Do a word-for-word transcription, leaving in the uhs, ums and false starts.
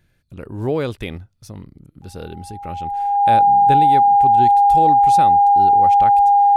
eller royaltyn som vi säger i musikbranschen, eh, den ligger på drygt tolv procent i årstakt.